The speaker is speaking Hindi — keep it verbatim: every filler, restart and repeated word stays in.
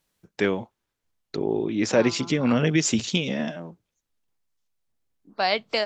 सकते हो। तो ये सारी चीजें हाँ उन्होंने भी सीखी हैं। बट